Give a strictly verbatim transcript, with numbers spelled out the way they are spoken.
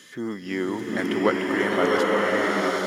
to you, and to what degree am I listening?